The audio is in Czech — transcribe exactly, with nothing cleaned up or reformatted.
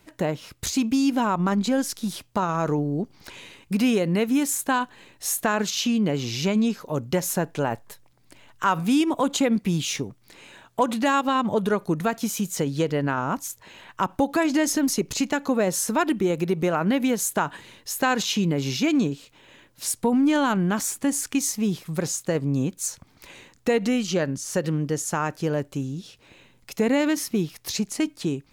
Přibývá manželských párů, kdy je nevěsta starší než ženich o deset let. A vím, o čem píšu. Oddávám od roku dva tisíce jedenáct a pokaždé jsem si při takové svatbě, kdy byla nevěsta starší než ženich, vzpomněla na stesky svých vrstevnic, tedy žen sedmdesátiletých, které ve svých třiceti